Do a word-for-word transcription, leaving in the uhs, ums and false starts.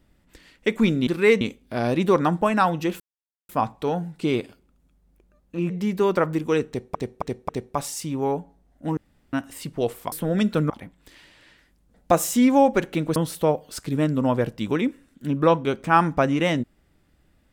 E quindi eh, ritorna un po' in auge il fatto che il reddito, tra virgolette, passivo si può fare. In questo momento non passivo perché in questo non sto scrivendo nuovi articoli. Il blog campa di rendite